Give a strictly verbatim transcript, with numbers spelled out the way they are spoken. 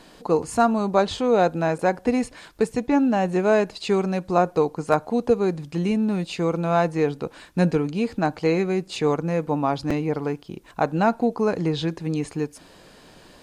Самую большую одна из актрис постепенно одевает в черный платок, закутывает в длинную черную одежду, на других наклеивает черные бумажные ярлыки. Одна кукла лежит вниз лицом.